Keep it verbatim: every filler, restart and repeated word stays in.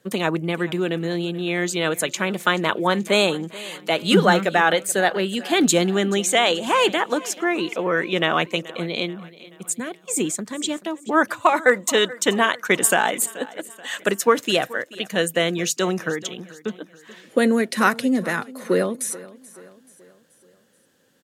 something I would never do in a million years. You know, it's like trying to find that one thing that you mm-hmm. like about it so that way you can genuinely say, hey, that looks great. Or, you know, I think and, and it's not easy. Sometimes you have to work hard to, to not criticize. But it's worth the effort because then you're still encouraging. When we're talking about quilts,